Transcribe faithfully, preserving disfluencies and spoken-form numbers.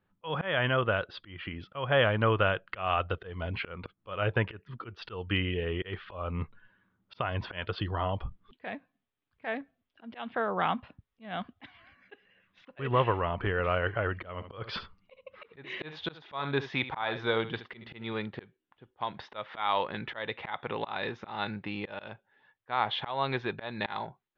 oh, hey, I know that species. Oh, hey, I know that god that they mentioned. But I think it could still be a, a fun science fantasy romp. Okay. Okay. I'm down for a romp, you know. We love a romp here at I, I Read Comic Books. It's it's just fun to see Paizo just continuing to, to pump stuff out and try to capitalize on the, uh, gosh, how long has it been now?